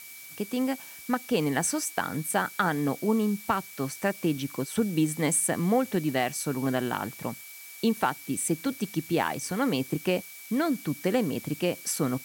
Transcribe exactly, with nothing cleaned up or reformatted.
ma che nella sostanza hanno un impatto strategico sul business molto diverso l'uno dall'altro. Infatti, se tutti i K P I sono metriche, non tutte le metriche sono